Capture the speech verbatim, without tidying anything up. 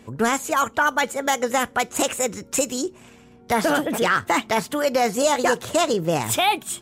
Du hast ja auch damals immer gesagt bei Sex and the City, dass du, ja, dass du in der Serie ja. Carrie wärst.